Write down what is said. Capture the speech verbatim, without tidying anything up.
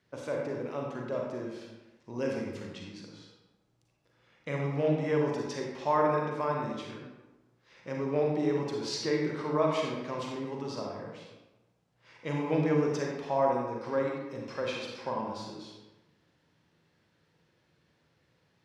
effective and unproductive living for Jesus. And we won't be able to take part in that divine nature. And we won't be able to escape the corruption that comes from evil desires. And we won't be able to take part in the great and precious promises